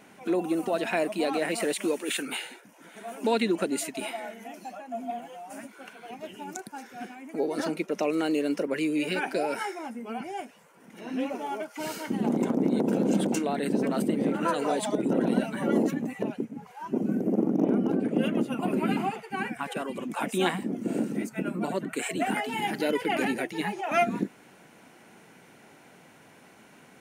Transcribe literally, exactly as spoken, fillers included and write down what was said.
लोग जिनको आज हायर किया गया है इस रेस्क्यू ऑपरेशन में। बहुत ही दुखद स्थिति है। गोवंशों की प्रताड़ना निरंतर बढ़ी हुई है। एक यहाँ पे एक स्कूल ला रहे थे तो रास्ते में फंसा हुआ, इसको भी ऊपर ले जाना है। हाँ, चारों तरफ घाटियाँ हैं, बहुत गहरी घाटियाँ हैं, हजारों फीट गहरी घाटियाँ हैं।